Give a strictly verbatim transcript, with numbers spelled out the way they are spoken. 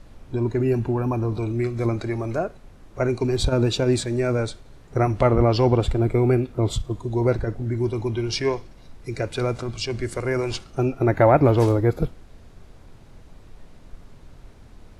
del que havíem programat del dos mil de l'anterior mandat. Varen començar a deixar dissenyades gran part de les obres que en aquell moment el govern que ha vingut a continuació, encapçalat per el professor Piferrer, han acabat les obres aquestes.